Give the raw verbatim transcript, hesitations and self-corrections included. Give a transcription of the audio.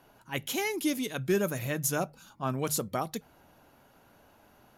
I can give you a bit of a heads up on what's about to